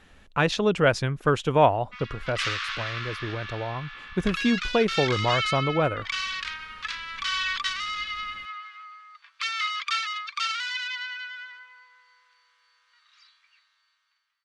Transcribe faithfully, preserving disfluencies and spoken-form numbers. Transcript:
"I shall address him first of all," the professor explained as we went along, with a few playful remarks on the weather.